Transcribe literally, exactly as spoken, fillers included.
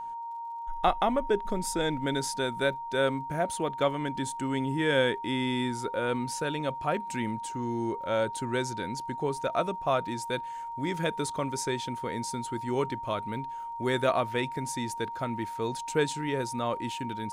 I'm a bit concerned, Minister, that um, perhaps what government is doing here is um, selling a pipe dream to uh, to residents, because the other part is that we've had this conversation, for instance, with your department, where there are vacancies that can be filled. Treasury has now issued an